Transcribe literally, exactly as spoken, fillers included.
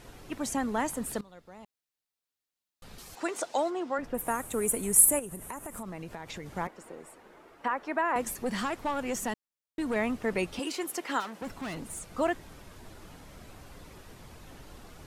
fifty percent less than similar brands. Quince only works with factories that use safe and ethical manufacturing practices. Pack your bags with high-quality essentials you'll be wearing for vacations to come with Quince. Go to